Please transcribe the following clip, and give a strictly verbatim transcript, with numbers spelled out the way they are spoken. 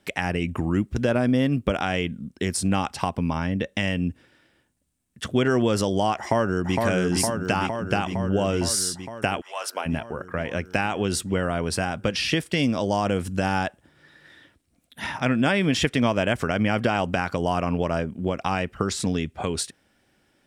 at a group that I'm in, but I it's not top of mind. And Twitter was a lot harder because harder, harder, that harder, that harder, was harder, harder, that was my network, right? Like that was where I was at. But shifting a lot of that, I don't not even shifting all that effort. I mean, I've dialed back a lot on what I what I personally post.